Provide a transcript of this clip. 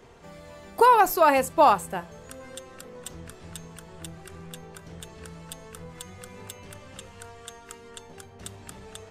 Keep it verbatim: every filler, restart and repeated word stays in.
Qual a sua resposta?